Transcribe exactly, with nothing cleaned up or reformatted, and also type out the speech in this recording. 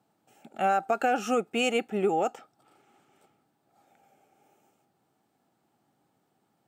покажу переплет.